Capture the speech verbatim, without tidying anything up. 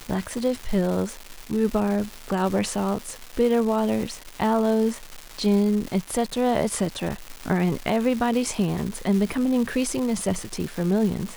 laxative pills, rhubarb, Glauber salts, bitter waters, aloes, gin, et cetera, et cetera are in everybody's hands and become an increasing necessity for millions.